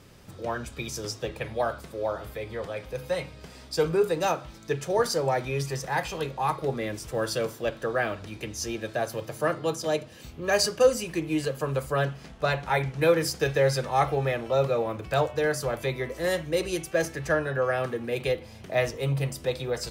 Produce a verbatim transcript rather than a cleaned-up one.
orange pieces that can work for a figure like the Thing. So moving up, the torso I used is actually Aquaman's torso flipped around. You can see that that's what the front looks like. And I suppose you could use it from the front, but I noticed that there's an Aquaman logo on the belt there, so I figured, eh, maybe it's best to turn it around and make it as inconspicuous